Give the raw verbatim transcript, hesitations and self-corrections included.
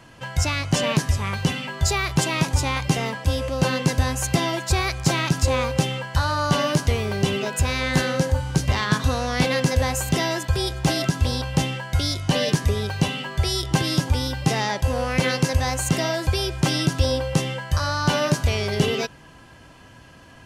Chat, chat, chat. Chat, chat, chat. The people on the bus go chat, chat, chat. All through the town. The horn on the bus goes beep, beep, beep. Beep, beep, beep. Beep, beep, beep. The horn on the bus goes beep, beep, beep. All through the